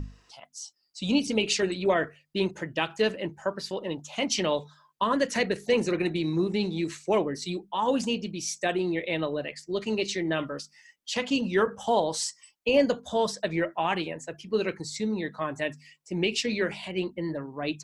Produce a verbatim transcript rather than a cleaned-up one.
tense. So you need to make sure that you are being productive and purposeful and intentional on the type of things that are going to be moving you forward. So you always need to be studying your analytics, looking at your numbers, checking your pulse and the pulse of your audience, of people that are consuming your content, to make sure you're heading in the right